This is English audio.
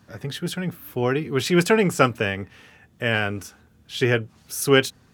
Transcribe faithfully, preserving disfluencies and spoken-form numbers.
I think she was turning forty. Well, she was turning something, and she had switched